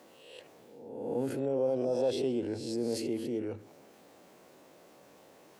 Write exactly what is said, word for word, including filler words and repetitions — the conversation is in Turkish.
O filmler bana biraz daha şey geliyor, izlemesi keyifli geliyor.